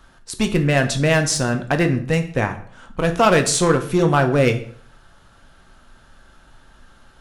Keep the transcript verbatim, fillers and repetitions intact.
Speaking man to man, son, I didn't think that, but I thought I'd sort of feel my way